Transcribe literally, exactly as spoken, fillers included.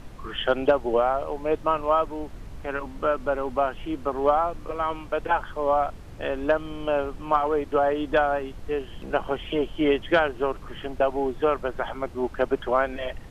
کوشەندە بووە ئومێدمان وا بوو بەرەوباشی بڕوا بەڵام بەداخەوە لەم ماوەی دواییدا نەخۆشیەکی ئێجگار زۆر کوشندە بوو زۆر بە زەحمەت بوو کە بتوانێت